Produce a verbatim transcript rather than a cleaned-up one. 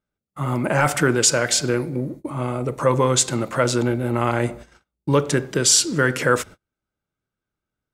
Um, after this accident, uh, the provost and the president and I looked at this very carefully.